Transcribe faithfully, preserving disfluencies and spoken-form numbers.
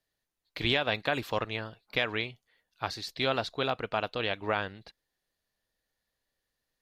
Criada en California, Carey asistió a la escuela preparatoria Grant.